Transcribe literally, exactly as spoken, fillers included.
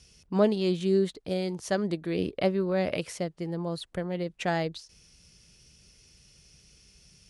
Money is used in some degree everywhere except in the most primitive tribes.